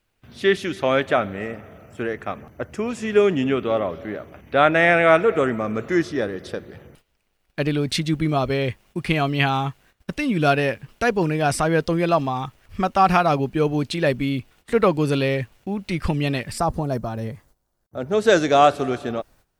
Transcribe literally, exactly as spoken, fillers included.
ရှေ့ရှုဆောင်ရွက်ကြမယ်ဆိုတဲ့အခါမှာအထူးစည်းလုံးညီညွတ်သွားတာကိုတွေ့ရပါတယ်ဒါနိုင်ငံတကာလွှတ်တော်တွေမှာမတွေ့ရှိရတဲ့အချက်ပဲအဲ့ဒီလိုချီးကျူးပြီးမှပဲဦးခင်အောင်မြင့်ဟာအသိယူလာတဲ့တိုက်ပုံတွေကစာရွက်သုံးရက်လောက်မှာမှတ်သားထားတာကိုပြောဖို့ကြီးလိုက်ပြီးလွှတ်တော်ကိုယ်စားလှယ်ဦးတီခွန်မြတ်နဲ့အစဖွင့်လိုက်ပါတယ်နှုတ်ဆက်စကားဆိုလို့ရှိရင်တော့